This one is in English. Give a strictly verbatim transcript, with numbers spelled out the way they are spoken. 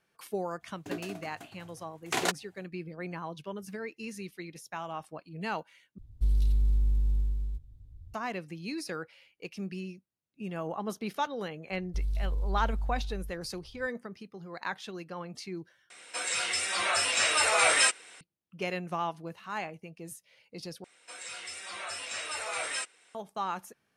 for a company that handles all these things, you're going to be very knowledgeable, and it's very easy for you to spout off what you know. Side of the user, it can be, you know, almost befuddling and a lot of questions there. So hearing from people who are actually going to get involved with Hai, I think is is just thoughts.